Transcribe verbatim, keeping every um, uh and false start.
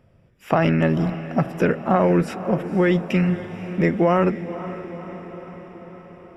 Finally, after hours of waiting, the guard